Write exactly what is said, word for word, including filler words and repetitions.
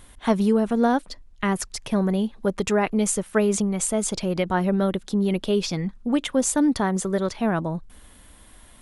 "Have you ever loved?" asked Kilmeny, with the directness of phrasing necessitated by her mode of communication, which was sometimes a little terrible.